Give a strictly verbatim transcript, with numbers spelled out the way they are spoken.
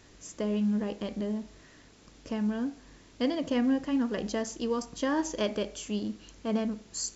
staring right at the camera and then the camera kind of like just it was just at that tree and then s~